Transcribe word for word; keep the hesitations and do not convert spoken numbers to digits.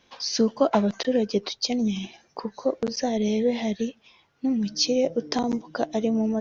suko abaturage dukennye kuko uzarebe hari n'umukire utambuka ari mu modoka